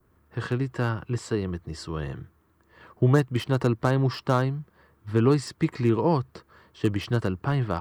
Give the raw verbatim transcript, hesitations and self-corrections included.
החליטה לסיים את נישואיהם. הוא מת בשנת אלפיים ושתיים ולא הספיק לראות שבשנת אלפיים ואחת